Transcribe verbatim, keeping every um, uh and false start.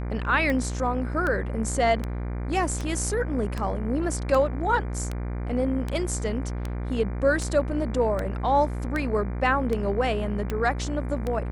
An Ironstrong heard and said, "Yes, he is certainly calling. We must go at once." And in an instant he had burst open the door, and all three were bounding away in the direction of the voice.